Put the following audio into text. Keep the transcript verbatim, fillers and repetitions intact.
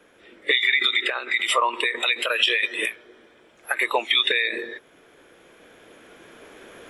È il grido di tanti di fronte alle tragedie, anche compiute